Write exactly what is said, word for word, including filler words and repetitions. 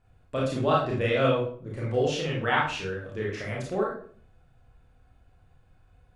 But to what did they owe the convulsion and rapture of their transport?